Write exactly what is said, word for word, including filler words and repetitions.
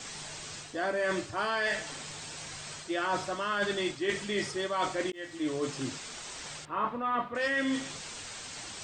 ત્યારે એમ થાય કે આ સમાજની જેટલી સેવા કરી એટલી ઓછી. આપનો આ પ્રેમ